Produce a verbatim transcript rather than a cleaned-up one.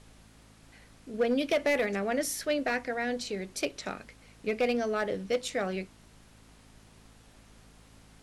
When you get better, and I want to swing back around to your TikTok, you're getting a lot of vitriol. You're